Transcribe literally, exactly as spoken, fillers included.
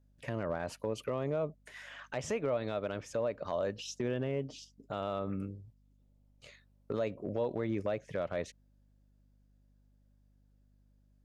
kind of rascals growing up. I say growing up, and I'm still like college student age. Um, like, what were you like throughout high school?